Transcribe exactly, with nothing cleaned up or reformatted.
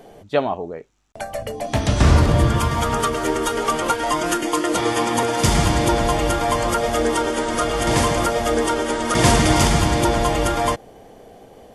जमा हो गए।